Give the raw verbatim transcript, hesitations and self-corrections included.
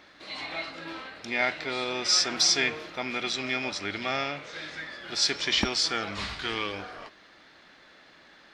Nějak jsem si tam nerozuměl moc lidma, prostě přišel jsem k